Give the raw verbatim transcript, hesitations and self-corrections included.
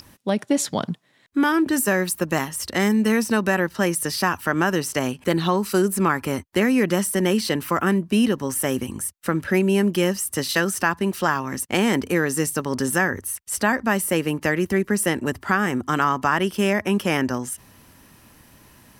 like this one. Mom deserves the best, and there's no better place to shop for Mother's Day than Whole Foods Market. They're your destination for unbeatable savings, from premium gifts to show-stopping flowers and irresistible desserts. Start by saving thirty-three percent with Prime on all body care and candles.